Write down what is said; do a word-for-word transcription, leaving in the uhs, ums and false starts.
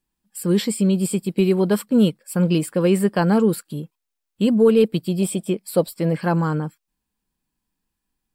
свыше семидесяти переводов книг с английского языка на русский и более пятидесяти собственных романов.